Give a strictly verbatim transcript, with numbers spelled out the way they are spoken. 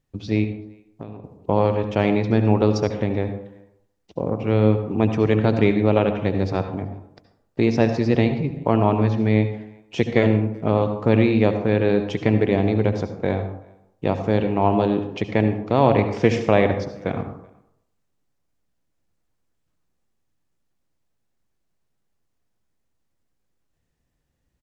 सब्ज़ी, अ, और चाइनीज़ में नूडल्स रख लेंगे, और मंचूरियन का ग्रेवी वाला रख लेंगे साथ में। तो ये सारी चीज़ें रहेंगी, और नॉनवेज में चिकन करी या फिर चिकन बिरयानी भी रख सकते हैं, या फिर नॉर्मल चिकन का और एक फ़िश फ्राई रख सकते हैं।